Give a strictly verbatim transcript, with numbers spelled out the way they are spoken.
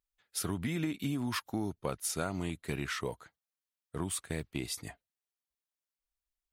Срубили ивушку под самый корешок. Русская песня.